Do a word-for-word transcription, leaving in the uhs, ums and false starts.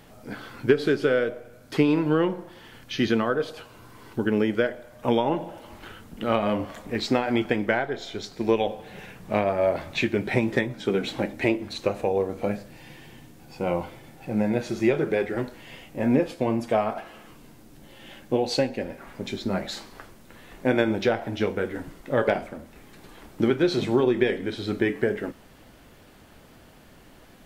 This is a teen room. She's an artist. We're going to leave that alone. Um, it's not anything bad. It's just a little, uh, she's been painting, so there's like paint and stuff all over the place. So, and then this is the other bedroom, and this one's got a little sink in it, which is nice. And then the Jack and Jill bedroom, or bathroom. But this is really big. This is a big bedroom.